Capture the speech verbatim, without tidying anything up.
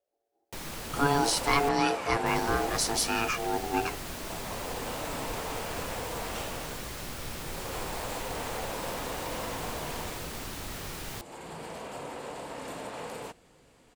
Coyle's family have a long association with women.